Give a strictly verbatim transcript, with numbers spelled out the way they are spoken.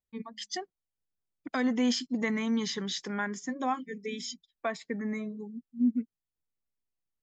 duymak için. Öyle değişik bir deneyim yaşamıştım ben de. Senin de var mı böyle değişik başka deneyimlerin?